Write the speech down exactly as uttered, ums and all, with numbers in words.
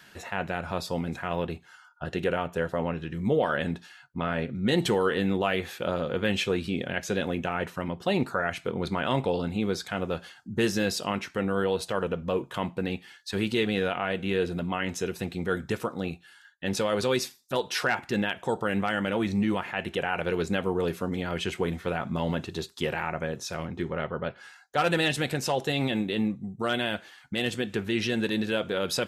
had that hustle mentality uh, to get out there if I wanted to do more. And my mentor in life, uh, eventually he accidentally died from a plane crash, but it was my uncle, and he was kind of the business entrepreneurial, started a boat company. So he gave me the ideas and the mindset of thinking very differently. And so I was always felt trapped in that corporate environment. I always knew I had to get out of it. It was never really for me. I was just waiting for that moment to just get out of it. So, and do whatever, but got into management consulting and, and run a management division that ended up uh,